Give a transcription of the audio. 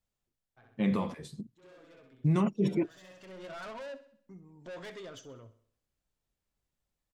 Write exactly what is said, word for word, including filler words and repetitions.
Entonces, no sé La si... próxima vez que me diga algo, boquete y al suelo.